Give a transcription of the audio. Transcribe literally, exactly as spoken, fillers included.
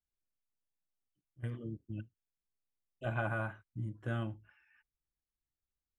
É louco, né? Ah, então.